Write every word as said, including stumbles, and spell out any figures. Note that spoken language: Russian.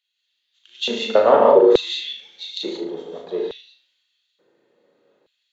Включите канал «Российские мультики», буду смотреть.